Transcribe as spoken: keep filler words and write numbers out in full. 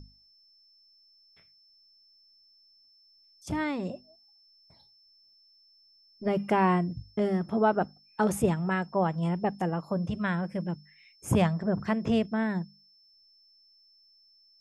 ใช่รายการเออเพราะว่าแบบเอาเสียงมาก่อนไงแล้วแบบแต่ละคนที่มาก็คือแบบเสียงคือแบบขั้นเทพมาก